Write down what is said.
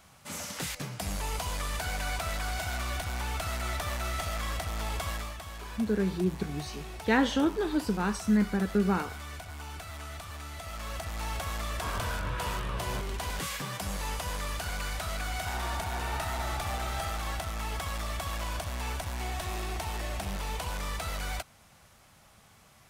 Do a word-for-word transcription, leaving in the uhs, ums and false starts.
Дорогі друзі, я жодного з вас не перебивала.